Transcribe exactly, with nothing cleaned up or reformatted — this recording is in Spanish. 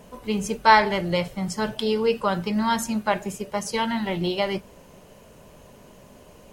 principal del Defensor Kiwi continúa sin participación en la Liga de Chile.